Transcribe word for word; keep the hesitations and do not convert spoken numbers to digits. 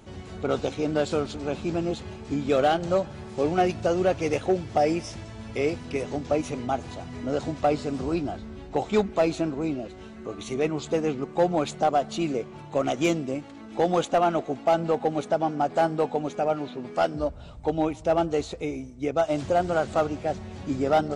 protegiendo a esos regímenes y llorando por una dictadura que dejó un país, eh, que dejó un país en marcha, no dejó un país en ruinas, cogió un país en ruinas, porque si ven ustedes cómo estaba Chile con Allende, cómo estaban ocupando, cómo estaban matando, cómo estaban usurpando, cómo estaban des, eh, lleva, entrando a las fábricas y llevando